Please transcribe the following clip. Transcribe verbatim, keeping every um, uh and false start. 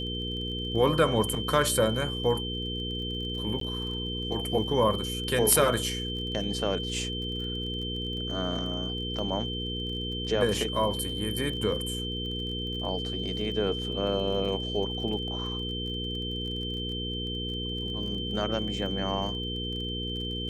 Voldemort'un kaç tane hortkuluk hortkulku vardır? Kendisi Hortluk. hariç. Kendisi hariç. Aa, tamam. Cevap beş, şey... altı, yedi, dört. altı, yedi, dört. Ee, horkuluk. Bunu nereden bileceğim ya?